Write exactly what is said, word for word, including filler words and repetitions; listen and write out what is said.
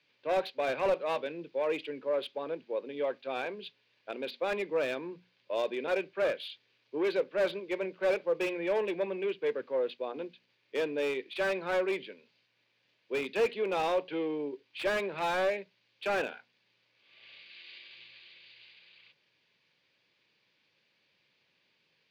Talks by Hulett Obind, Far Eastern correspondent for the New York Times, and Miss Fania Graham of the United Press, who is at present given credit for being the only woman newspaper correspondent in the Shanghai region. We take you now to Shanghai, China.